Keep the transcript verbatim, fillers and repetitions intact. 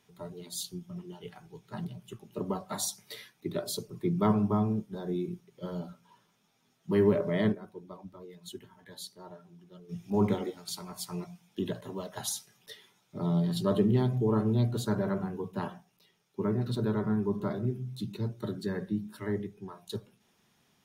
katanya simpanan dari anggotanya cukup terbatas, tidak seperti bank-bank dari uh, B U M N atau bank-bank yang sudah ada sekarang dengan modal yang sangat-sangat tidak terbatas. Uh, yang selanjutnya, kurangnya kesadaran anggota. Kurangnya kesadaran anggota ini jika terjadi kredit macet.